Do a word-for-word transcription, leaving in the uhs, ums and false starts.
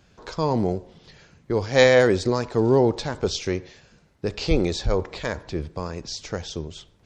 Carmel, your hair is like a royal tapestry. The king is held captive by its trestles.